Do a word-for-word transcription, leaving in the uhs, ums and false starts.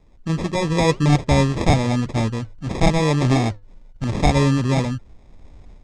In today's life, master is a shadow on the table, a shadow in the hair, and a shadow in the dwelling.